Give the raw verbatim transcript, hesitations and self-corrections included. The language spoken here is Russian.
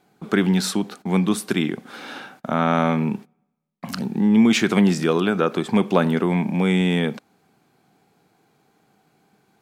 привнесут в индустрию. Мы еще этого не сделали, да, то есть мы планируем, мы